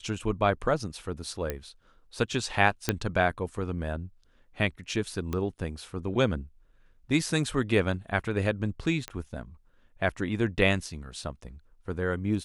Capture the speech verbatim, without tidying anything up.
masters would buy presents for the slaves, such as hats and tobacco for the men, handkerchiefs and little things for the women. These things were given after they had been pleased with them, after either dancing or something, for their amusement.